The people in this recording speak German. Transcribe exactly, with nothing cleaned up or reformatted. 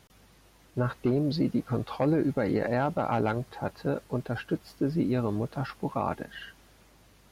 Nachdem sie die Kontrolle über ihr Erbe erlangt hatte, unterstützte sie ihre Mutter sporadisch.